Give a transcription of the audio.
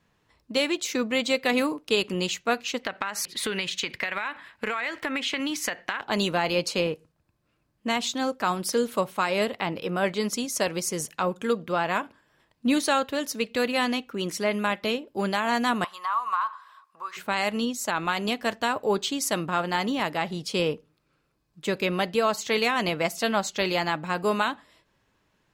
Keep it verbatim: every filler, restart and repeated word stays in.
David શુબ્રિજે કહ્યું કે એક નિષ્પક્ષ તપાસ સુનિશ્ચિત કરવા રોયલ કમિશનની સત્તા અનિવાર્ય છે. National council four fire and emergency services Outlook દ્વારા ન્યૂ સાઉથ વેલ્સ, વિક્ટોરિયા અને ક્વીન્સલેન્ડ માટે ઉનાળાના મહિનાઓમાં બુશફાયરની સામાન્ય કરતાં ઓછી સંભાવનાની આગાહી છે. જો કે મધ્ય ઓસ્ટ્રેલિયા અને વેસ્ટર્ન ઓસ્ટ્રેલિયાના ભાગોમાં